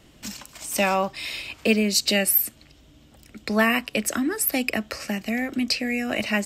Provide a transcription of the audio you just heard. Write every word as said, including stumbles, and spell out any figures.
So it is just black. It's almost like a pleather material. It has